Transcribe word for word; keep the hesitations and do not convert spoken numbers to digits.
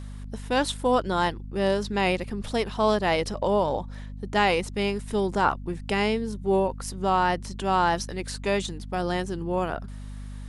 The first fortnight was made a complete holiday to all, the days being filled up with games, walks, rides, drives, and excursions by land and water.